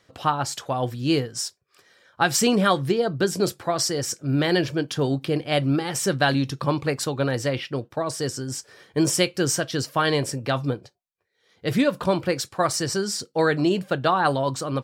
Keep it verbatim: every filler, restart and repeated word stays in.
the past twelve years. I've seen how their business process management tool can add massive value to complex organizational processes in sectors such as finance and government. If you have complex processes or a need for dialogues on the